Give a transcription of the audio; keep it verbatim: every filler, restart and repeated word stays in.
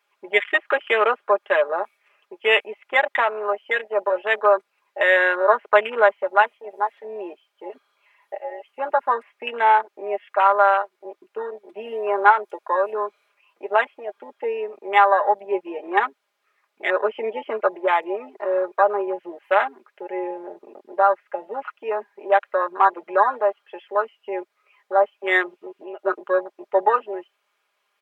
gdzie wszystko się rozpoczęło, gdzie iskierka miłosierdzia Bożego rozpaliła się właśnie w naszym mieście. Święta Faustyna mieszkała tu w Wilnie, na Antykolu i właśnie tutaj miała objawienia, osiemdziesiąt objawień Pana Jezusa, który dał wskazówki, jak to ma wyglądać w przyszłości, właśnie pobożność